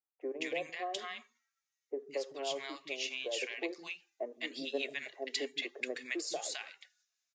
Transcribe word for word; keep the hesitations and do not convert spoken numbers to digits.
During, During that time, his personality changed radically, and he even attempted to commit suicide.